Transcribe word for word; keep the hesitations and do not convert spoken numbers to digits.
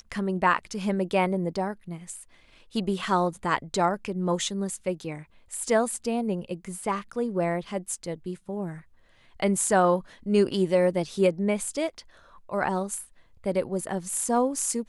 Coming back to him again in the darkness, he beheld that dark and motionless figure, still standing exactly where it had stood before, and so knew either that he had missed it, or else that it was of so super